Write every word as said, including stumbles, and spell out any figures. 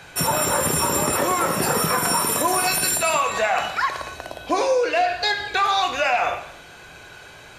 Who let the dogs out? Who let the dogs out?